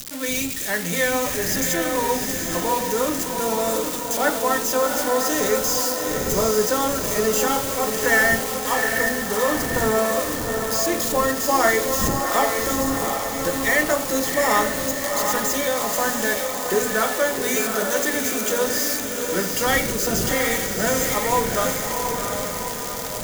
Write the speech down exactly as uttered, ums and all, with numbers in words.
Week, and here is a show about the, the five point seven four six was returned in a sharp uptrend up to the, the six point five up to the end of this month. Since here I find that this is the upcoming week, the Nasdaq futures will try to sustain well above the